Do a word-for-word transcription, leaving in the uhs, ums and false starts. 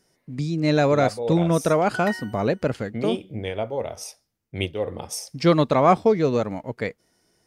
Vi ne laboras. laboras. Tú no trabajas. Vale, perfecto. Mi ne laboras. Mi dormas. Yo no trabajo, yo duermo. Ok.